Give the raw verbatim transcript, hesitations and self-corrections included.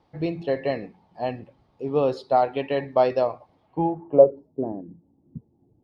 been threatened and he was targeted by the Ku Klux Klan.